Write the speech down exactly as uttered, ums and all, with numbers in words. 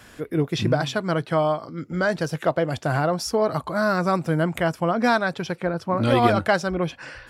rúkis hibásabb, mert hogyha Manchester kap egymástán háromszor, akkor á, az Antony nem kellett volna, a Garnacho se kellett volna, jaj, a Casemiro se.